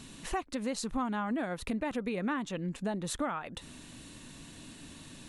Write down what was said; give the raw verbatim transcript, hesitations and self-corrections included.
The effect of this upon our nerves can better be imagined than described.